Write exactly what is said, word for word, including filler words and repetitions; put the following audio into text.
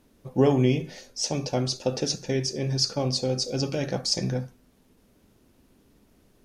Roney sometimes participates in his concerts as a backup singer.